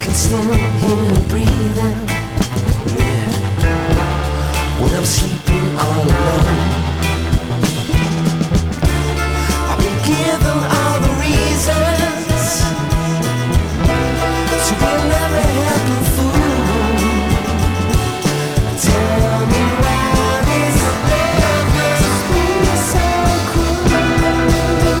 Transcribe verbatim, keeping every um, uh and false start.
can still hear her breathing, yeah, when I'm sleeping all alone. I've been given all the reasons to be never happy fool. Tell me why this love must be so cruel.